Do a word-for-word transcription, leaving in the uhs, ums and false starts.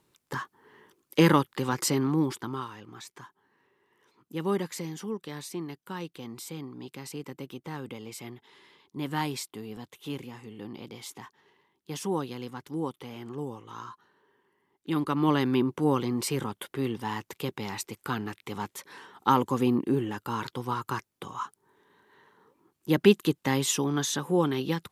totta erottivat sen muusta maailmasta. Ja voidakseen sulkea sinne kaiken sen, mikä siitä teki täydellisen, ne väistyivät kirjahyllyn edestä ja suojelivat vuoteen luolaa, jonka molemmin puolin sirot pylväät kepeästi kannattivat alkovin yllä kaartuvaa kattoa. Ja pitkittäissuunnassa huone jatkui